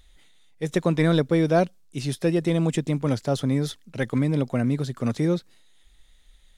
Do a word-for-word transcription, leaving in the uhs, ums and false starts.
Este contenido le puede ayudar y si usted ya tiene mucho tiempo en los Estados Unidos, recomiéndenlo con amigos y conocidos.